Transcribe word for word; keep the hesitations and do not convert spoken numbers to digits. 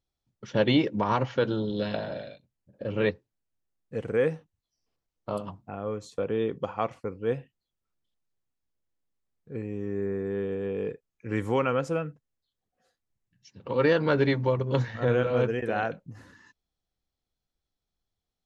فريق بحرف ال الر. الر. اه. عاوز فريق بحرف الر. إيه... ريفونا مثلا. وريال مدريد برضه. آه، ريال لو مدريد انت. عاد.